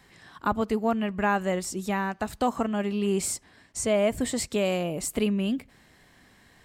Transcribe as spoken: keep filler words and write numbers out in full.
από τη Warner Brothers για ταυτόχρονο release σε αίθουσες και streaming.